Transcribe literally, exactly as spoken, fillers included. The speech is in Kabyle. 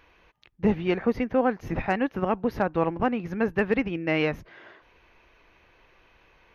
Dehbiya Lḥusin tuɣal-d si tḥanut, dɣa Busɛad u Remḍan igzem-as-d abrid, inna-as: